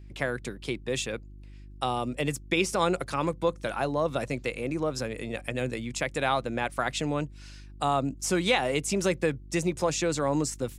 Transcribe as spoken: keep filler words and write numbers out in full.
character, Kate Bishop. Um, and it's based on a comic book that I love. I think that Andy loves. I, I know that you checked it out, the Matt Fraction one. Um, so yeah, it seems like the Disney Plus shows are almost the